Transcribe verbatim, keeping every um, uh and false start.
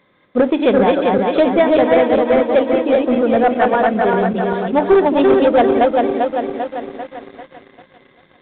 మృతి చెందారు. ప్రమాదం జరిగింది. ముగ్గురు